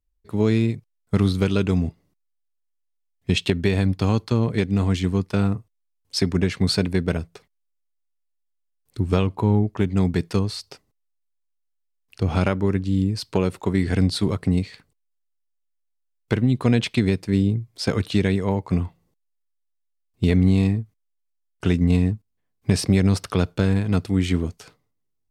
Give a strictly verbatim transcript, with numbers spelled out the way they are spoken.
sekvoji růst vedle domu. Ještě během tohoto jednoho života si budeš muset vybrat tu velkou klidnou bytost, to harabordí z polévkových hrnců a knih. První konečky větví se otírají o okno. Jemně, klidně, nesmírnost klepe na tvůj život.